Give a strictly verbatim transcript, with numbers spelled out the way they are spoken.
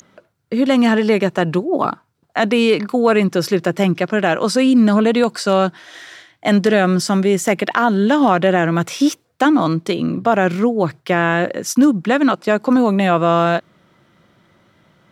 hur länge har det legat där då? Det går inte att sluta tänka på det där. Och så innehåller det också en dröm som vi säkert alla har, det där om att hitta någonting. Bara råka snubbla över något. Jag kommer ihåg när jag var